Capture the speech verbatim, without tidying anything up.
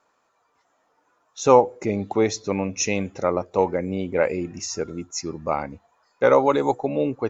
So che in questo non c'entra la toga nigra e i disservizi urbani, però volevo comunque